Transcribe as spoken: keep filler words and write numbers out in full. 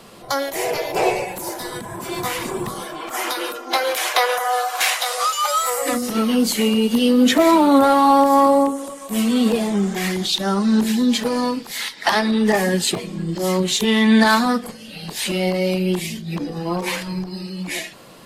飞去听钟楼，一眼难相处，看的全都是那鬼谲云游。